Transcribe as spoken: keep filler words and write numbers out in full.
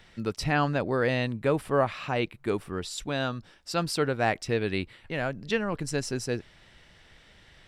the town that we're in, go for a hike, go for a swim, some sort of activity. You know, general consensus is